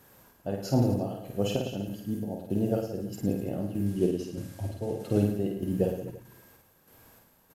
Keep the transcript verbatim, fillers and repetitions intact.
Alexandre Marc recherche un équilibre entre universalisme et individualisme, entre autorité et liberté.